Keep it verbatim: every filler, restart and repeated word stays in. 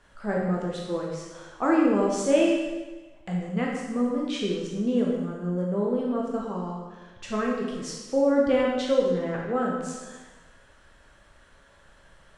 cried Mother's voice. "Are you all safe?" And the next moment she was kneeling on the linoleum of the hall, trying to kiss four damn children at once.